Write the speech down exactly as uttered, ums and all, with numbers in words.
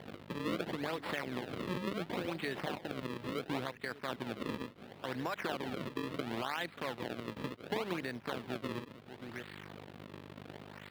note saying that changes happen with the healthcare front. I would much rather live program, full lead-in program,